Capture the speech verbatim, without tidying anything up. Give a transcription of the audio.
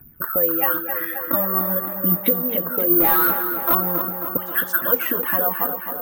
可以呀、啊，嗯，你蒸也可以呀、啊，嗯，我觉得怎么吃它都好吃。